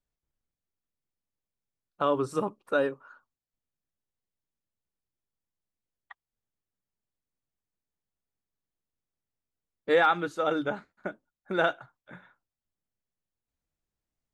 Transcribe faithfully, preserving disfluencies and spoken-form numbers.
اه بالظبط ايوه. ايه يا عم السؤال ده؟ لا.